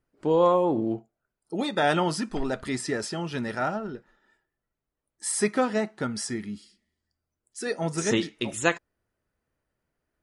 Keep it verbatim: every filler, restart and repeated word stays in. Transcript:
pas ou... Oui, ben allons-y pour l'appréciation générale. C'est correct comme série. Tu sais, on dirait... C'est que... exact.